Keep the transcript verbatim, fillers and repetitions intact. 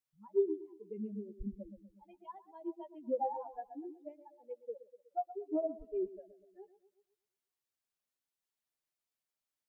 મારી જમીન ઓપન કરી અને ત્યાં જ મારી સાથે જોડાયા આપણા શહેરના collector doctor Dhaval Patel sir